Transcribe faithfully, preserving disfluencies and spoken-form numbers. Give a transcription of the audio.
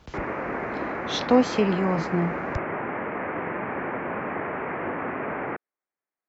что серьезно